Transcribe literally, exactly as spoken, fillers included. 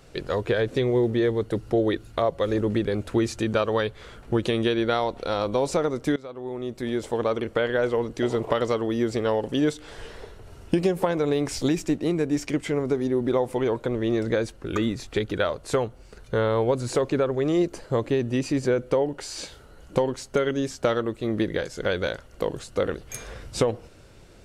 Okay, I think we'll be able to pull it up a little bit and twist it, that way we can get it out. Uh, those are the tools that we'll need to use for that repair, guys, all the tools and parts that we use in our videos. You can find the links listed in the description of the video below for your convenience, guys. Please check it out. So, uh, what's the socket that we need? Okay, this is a Torx, Torx thirty star looking bit, guys, right there, Torx thirty. So,